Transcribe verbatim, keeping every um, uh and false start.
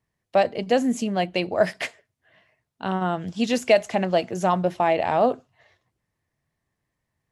but it doesn't seem like they work. Um, he just gets kind of like zombified out.